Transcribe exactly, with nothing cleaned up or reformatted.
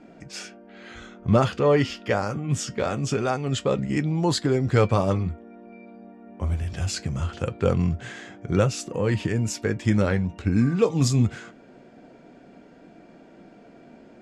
Macht euch ganz, ganz lang und spannt jeden Muskel im Körper an. Und wenn ihr das gemacht habt, dann lasst euch ins Bett hinein plumpsen